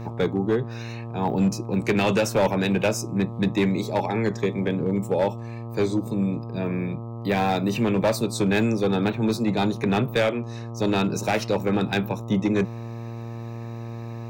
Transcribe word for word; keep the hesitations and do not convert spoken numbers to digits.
bei Google. Und, und genau das war auch am Ende das, mit, mit dem ich auch angetreten bin, irgendwo auch versuchen, ähm, ja, nicht immer nur Buzzwords zu nennen, sondern manchmal müssen die gar nicht genannt werden, sondern es reicht auch, wenn man einfach die Dinge